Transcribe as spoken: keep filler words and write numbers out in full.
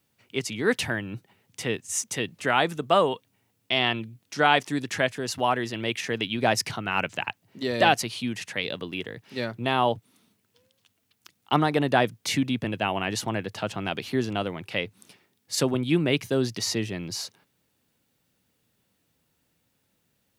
it's your turn to to drive the boat and drive through the treacherous waters and make sure that you guys come out of that. Yeah, That's yeah. a huge trait of a leader. Yeah. Now, I'm not going to dive too deep into that one. I just wanted to touch on that. But here's another one, Kay. So when you make those decisions,